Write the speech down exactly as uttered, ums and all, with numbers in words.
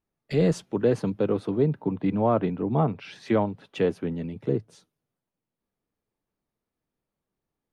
Els pudessan però suvent cuntinuar in rumantsch siond ch'els vegnan inclets.